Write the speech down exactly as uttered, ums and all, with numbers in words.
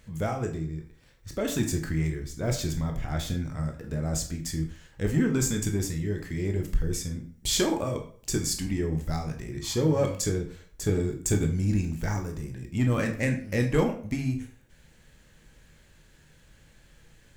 validated, especially to creators. That's just my passion uh, that I speak to. If you're listening to this and you're a creative person, show up to the studio validated. Show up to to to the meeting validated. You know, and and and don't be